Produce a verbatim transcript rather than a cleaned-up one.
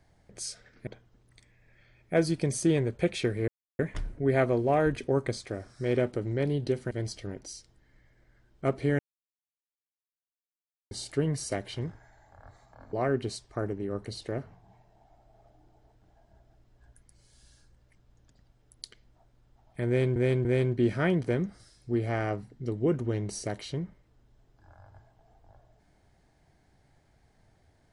As you can see in the picture here, we have a large orchestra made up of many different instruments. Up here in the strings section, the largest part of the orchestra, and then, then, then behind them we have the woodwind section.